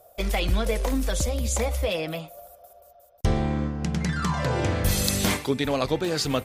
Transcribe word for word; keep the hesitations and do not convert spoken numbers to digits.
treinta y nueve punto seis F M. Continua la COPE, es